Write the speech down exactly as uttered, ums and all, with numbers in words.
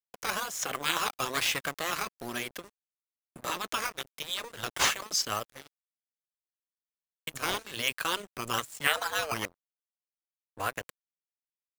अतः सर्वाः आवश्यकताः पूरयितुं भवतः वित्तीयं लक्ष्यं साधयितुं विविधान् लेखान् प्रदास्यामः वयं। स्वागतम्।